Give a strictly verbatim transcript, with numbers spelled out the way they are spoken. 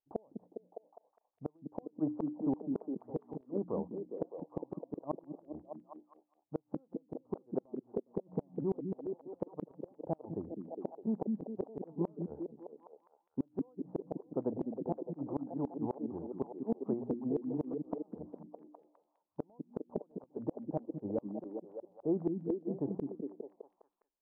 The report refers to a case in April. The survey concluded about sixteen U S penalty. People of murder. Majority support for the death penalty group U S Rangers will increase at the age of restrictions. The most supportive of the death penalty are ages eighty to sixty.